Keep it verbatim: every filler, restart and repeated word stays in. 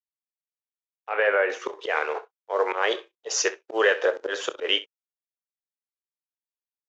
Aveva il suo piano, ormai, e seppure attraverso pericoli